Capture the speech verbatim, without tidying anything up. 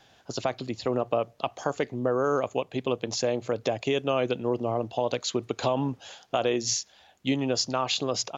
has effectively thrown up a, a perfect mirror of what people have been saying for a decade now, that Northern Ireland politics would become. That is, unionist, nationalist